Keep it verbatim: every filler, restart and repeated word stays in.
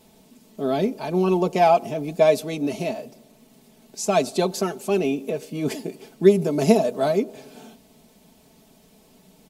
All right? I don't want to look out and have you guys reading ahead. Besides, jokes aren't funny if you read them ahead, right?